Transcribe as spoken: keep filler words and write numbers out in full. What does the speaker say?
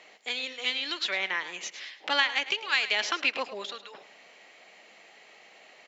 and it and it looks very nice. But like I think right, there are some people who also do